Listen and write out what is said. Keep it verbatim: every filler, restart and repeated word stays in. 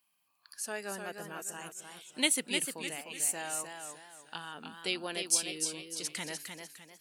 So I go and let them outside, and it's a beautiful day. So um, they wanted to just kind of